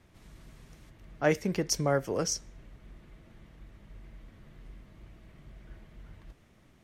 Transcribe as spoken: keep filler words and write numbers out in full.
I think it's marvelous.